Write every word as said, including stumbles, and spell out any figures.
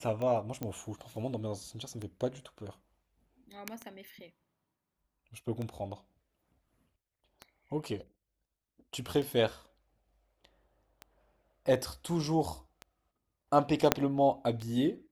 Ça va, moi je m'en fous. Je pense vraiment dormir dans un cimetière, ça me fait pas du tout peur. Ah, moi, ça m'effraie. Je peux comprendre. Ok. Tu préfères être toujours impeccablement habillé